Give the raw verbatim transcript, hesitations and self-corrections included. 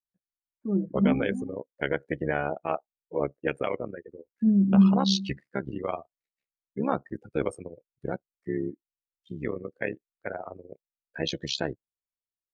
そうですわかんない、そね。の科学的な、あ、わやつはわかんないけど、うんうだ話ん聞く限りは、うまく、例えばその、ブラック企業の会から、あの、退職したいっ